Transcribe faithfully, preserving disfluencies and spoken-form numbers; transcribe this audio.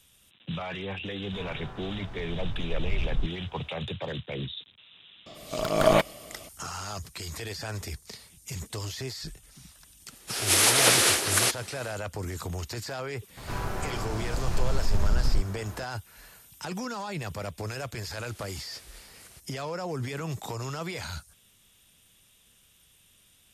varias leyes de la República y de una actividad legislativa importante para el país. Ah, qué interesante. Entonces, que usted nos aclarara, porque como usted sabe, el gobierno todas las semanas se inventa alguna vaina para poner a pensar al país. Y ahora volvieron con una vieja.